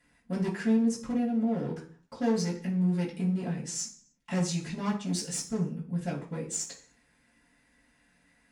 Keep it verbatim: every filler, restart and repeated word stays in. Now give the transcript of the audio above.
When the cream is put in a mold, close it and move it in the ice, as you cannot use a spoon without waste.